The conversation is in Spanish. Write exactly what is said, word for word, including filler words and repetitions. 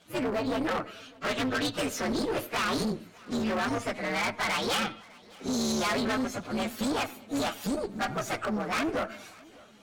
Oye, no, por ejemplo, ahorita el sonido está ahí y lo vamos a trasladar para allá y ahí vamos a poner sillas y así vamos acomodando.